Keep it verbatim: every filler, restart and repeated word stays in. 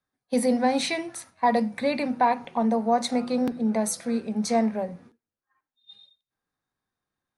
His inventions had a great impact on the watchmaking industry in general.